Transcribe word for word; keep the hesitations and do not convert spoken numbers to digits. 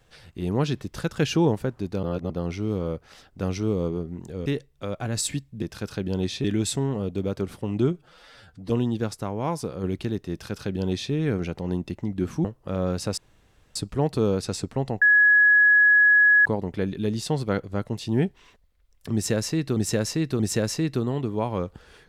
Et moi, j'étais très très chaud en fait d'un, d'un jeu, euh, d'un jeu euh, euh, à la suite des très très bien léchés les leçons de Battlefront deux dans l'univers Star Wars, euh, lequel était très très bien léché. Euh, j'attendais une technique de fou. Euh, ça se plante, euh, ça se plante encore. Donc la, la licence va, va continuer. Mais c'est assez étonnant, mais c'est assez étonnant, mais c'est assez étonnant de voir euh,